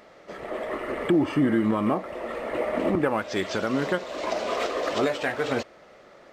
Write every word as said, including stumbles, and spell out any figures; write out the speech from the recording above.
Túl sűrűn vannak, de majd szétszedem őket. A lestán köszönöm.